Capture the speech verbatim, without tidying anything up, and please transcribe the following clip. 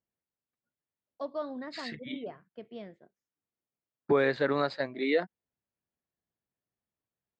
O con una Sí, sangría, ¿qué piensas? puede ser una sangría.